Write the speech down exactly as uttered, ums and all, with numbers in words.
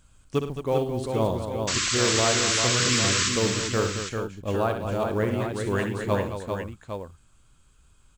The lip of gold was gone. The clear light of summer evening filled the church, a light without radiance or any color.